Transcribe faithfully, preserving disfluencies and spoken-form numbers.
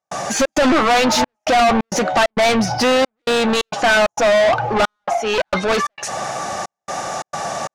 System arranged scale music by names do, re, mi, fa, sol, la, si, a voice X.